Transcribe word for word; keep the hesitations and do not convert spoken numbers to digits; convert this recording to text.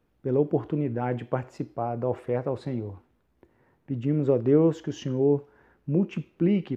pela oportunidade de participar da oferta ao Senhor. Pedimos, ó Deus, que o Senhor multiplique